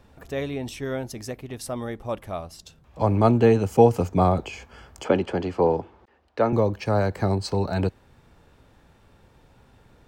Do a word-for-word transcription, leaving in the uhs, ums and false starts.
Daily Insurance Executive Summary Podcast. On Monday, the fourth of March, twenty twenty-four, Dungog Shire Council and